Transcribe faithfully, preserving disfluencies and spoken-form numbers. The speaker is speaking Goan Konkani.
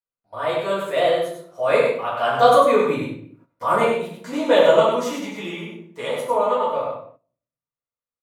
मायकल फेल्प्स हो एक आकांताचो पेंवपी. ताणें इतलीं मॅडलां कशीं जिखलीं तेंच कळना म्हाका.